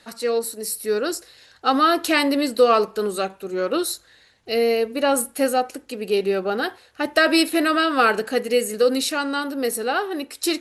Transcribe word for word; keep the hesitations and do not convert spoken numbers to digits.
bahçe olsun istiyoruz. Ama kendimiz doğallıktan uzak duruyoruz. Ee, biraz tezatlık gibi geliyor bana. Hatta bir fenomen vardı Kadir Ezil'de. O nişanlandı mesela. Hani küçük